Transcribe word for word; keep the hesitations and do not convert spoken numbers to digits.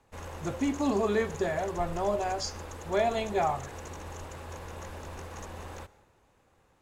The people who lived there were known as Wallingar.